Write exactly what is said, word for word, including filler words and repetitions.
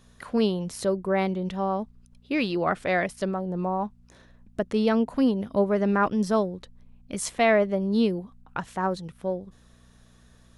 Queen, so grand and tall, here you are fairest among them all. But the young queen over the mountains old is fairer than you a thousandfold.